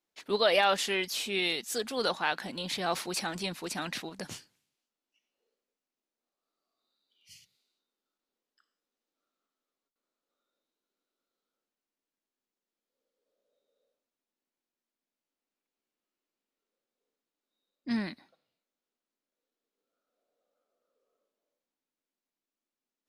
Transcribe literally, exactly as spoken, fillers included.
如果要是去自助的话，肯定是要扶墙进扶墙出的。嗯。